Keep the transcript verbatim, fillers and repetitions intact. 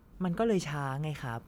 มันก็เลยช้าไงครับ